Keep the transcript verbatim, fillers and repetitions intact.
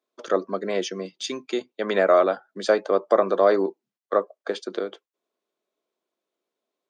ohtralt magneesiumi, tsinki ja mineraale, mis aitavad parandada ajurakukeste tööd.